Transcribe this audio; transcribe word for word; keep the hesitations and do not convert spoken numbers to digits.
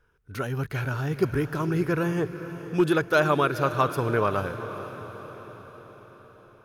Driver کہہ رہا ہے کہ بریک کام نہیں کر رہے ہیں۔ مجھے لگتا ہے ہمارے ساتھ حادثہ ہونے والا ہے۔